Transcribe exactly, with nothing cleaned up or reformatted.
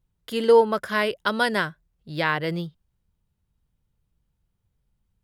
Kilo ꯃꯈꯥꯏ ꯑꯃꯅ ꯌꯥꯔꯅꯤ꯫